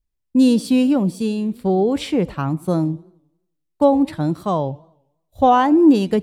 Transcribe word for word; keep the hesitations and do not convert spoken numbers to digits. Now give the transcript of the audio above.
你须用心扶持唐僧，功成后还你个